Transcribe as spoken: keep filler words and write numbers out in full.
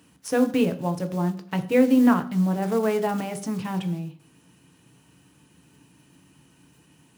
So be it, Walter Blunt. I fear thee not in whatever way thou mayest encounter me.